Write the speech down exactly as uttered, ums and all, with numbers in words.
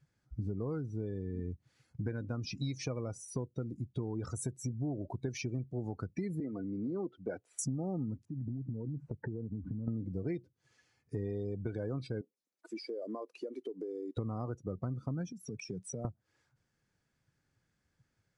זה לא איזה בן אדם שאי אפשר לעשות על איתו יחסי ציבור, הוא כותב שירים פרובוקטיביים על מיניות, בעצמו מציג דמות מאוד מסתכלת מבחינה מגדרית, בריאיון שכפי שאמרת קיימתי אותו בעיתון הארץ ב-אלפיים וחמש עשרה, כשיצא